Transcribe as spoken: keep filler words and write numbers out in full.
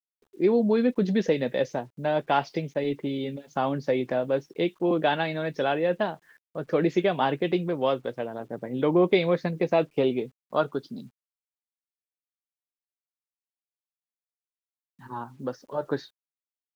ये वो मूवी में कुछ भी सही नहीं था ऐसा, ना कास्टिंग सही थी, ना साउंड सही था, बस एक वो गाना इन्होंने चला दिया था और थोड़ी-सी क्या मार्केटिंग पे बहुत पैसा डाला था भाई, लोगों के इमोशन के साथ खेल गए और कुछ नहीं। हाँ, बस और कुछ